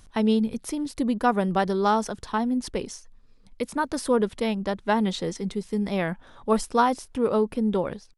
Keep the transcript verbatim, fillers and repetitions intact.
I mean, it seems to be governed by the laws of time and space. It's not the sort of thing that vanishes into thin air or slides through oaken doors.